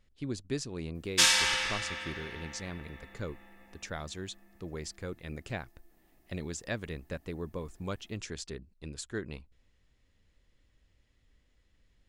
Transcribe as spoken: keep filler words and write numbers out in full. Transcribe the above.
He was busily engaged with the prosecutor in examining the coat, the trousers, the waistcoat, and the cap, and it was evident that they were both much interested in the scrutiny.